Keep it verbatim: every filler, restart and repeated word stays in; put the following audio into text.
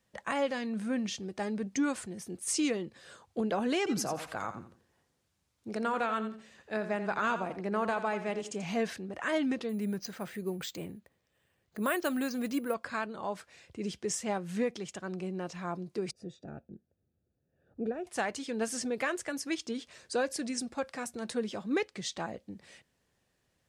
mit all deinen Wünschen, mit deinen Bedürfnissen, Zielen und auch Lebensaufgaben. Genau daran äh, werden wir arbeiten. Genau dabei werde ich dir helfen, mit allen Mitteln, die mir zur Verfügung stehen. Gemeinsam lösen wir die Blockaden auf, die dich bisher wirklich daran gehindert haben, durchzustarten. Und gleichzeitig, und das ist mir ganz, ganz wichtig, sollst du diesen Podcast natürlich auch mitgestalten.